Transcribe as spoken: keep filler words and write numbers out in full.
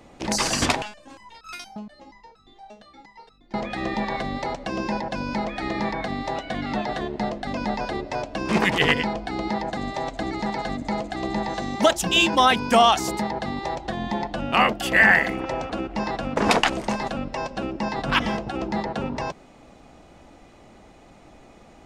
Let's eat my dust! Okay!